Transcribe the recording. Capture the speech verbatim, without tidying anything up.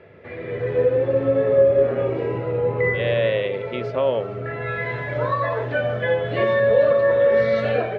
Yay, he's home.